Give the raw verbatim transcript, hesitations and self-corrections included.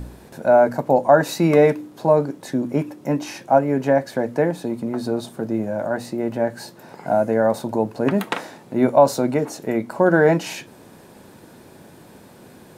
A couple R C A plug to eighth inch audio jacks right there, so you can use those for the uh, R C A jacks. Uh, they are also gold plated. You also get a quarter inch